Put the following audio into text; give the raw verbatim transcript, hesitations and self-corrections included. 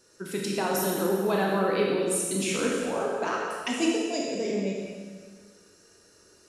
for fifty thousand dollars or whatever it was insured for back. I think the point that you're making